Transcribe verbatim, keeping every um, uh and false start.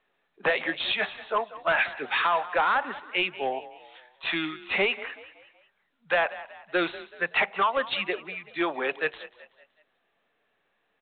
that you're just so blessed of how God is able to take that those the technology that we deal with that's